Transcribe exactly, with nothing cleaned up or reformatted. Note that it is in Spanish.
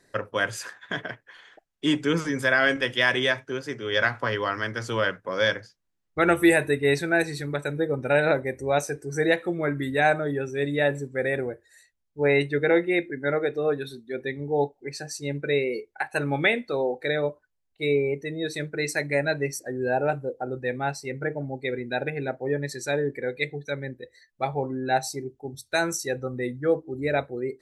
por fuerza. Y tú, sinceramente, ¿qué harías tú si tuvieras pues igualmente superpoderes? Bueno, fíjate que es una decisión bastante contraria a lo que tú haces. Tú serías como el villano y yo sería el superhéroe. Pues yo creo que primero que todo, yo, yo tengo esa siempre, hasta el momento, creo que he tenido siempre esas ganas de ayudar a, las- a los demás, siempre como que brindarles el apoyo necesario y creo que justamente bajo las circunstancias donde yo pudiera,